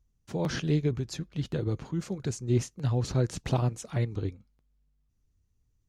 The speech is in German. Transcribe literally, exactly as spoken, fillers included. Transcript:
Vorschläge bezüglich der Überprüfung des nächsten Haushaltsplans einbringen.